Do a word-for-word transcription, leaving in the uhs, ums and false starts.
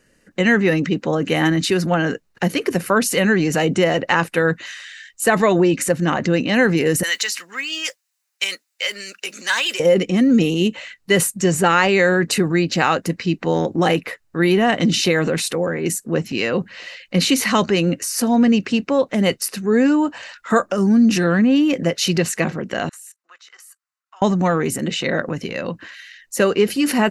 interviewing people again. And she was one of, the, I think, the first interviews I did after several weeks of not doing interviews. And it just re in, in, ignited in me this desire to reach out to people like Rita and share their stories with you. And she's helping so many people. And it's through her own journey that she discovered this, which is all the more reason to share it with you. So if you've had